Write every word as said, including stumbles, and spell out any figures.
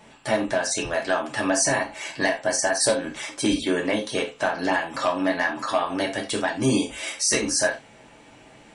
ทางต่อสิ่งแวดล้อมธรรมชาติและประชาชนที่อยู่ในเขตตอนล่างของแม่น้ำคองในปัจจุบันนี้ซึ่งส